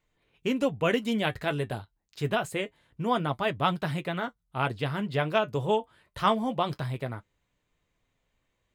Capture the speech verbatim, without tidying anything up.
ᱤᱧ ᱫᱚ ᱵᱟᱹᱲᱤᱡ ᱤᱧ ᱟᱴᱠᱟᱨ ᱞᱮᱫᱟ ᱪᱮᱫᱟᱜ ᱥᱮ ᱱᱚᱶᱟ ᱱᱟᱯᱟᱭ ᱵᱟᱝ ᱛᱟᱦᱮᱸ ᱠᱟᱱᱟ ᱟᱨ ᱡᱟᱦᱟᱱ ᱡᱟᱸᱜᱟ ᱫᱚᱦᱚ ᱴᱷᱟᱶ ᱦᱚᱸ ᱵᱟᱝ ᱛᱟᱦᱮᱸ ᱠᱟᱱᱟ ᱾